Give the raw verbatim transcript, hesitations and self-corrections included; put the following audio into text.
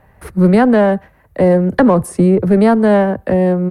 wymianę emocji, wymianę